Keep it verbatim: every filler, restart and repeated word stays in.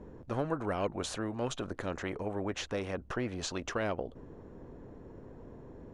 The homeward route was through most of the country over which they had previously traveled.